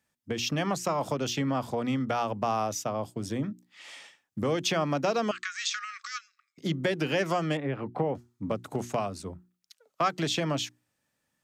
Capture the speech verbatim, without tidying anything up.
ב-שנים עשר החודשים האחרונים ב-ארבעה עשר אחוזים, בעוד שהמדד המרכזי של הונג קונג איבד רבע מערכו בתקופה הזו. רק לשם השוואה,